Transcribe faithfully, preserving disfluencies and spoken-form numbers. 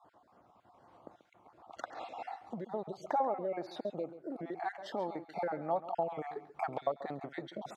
We will discover very soon that we actually care not only about individuals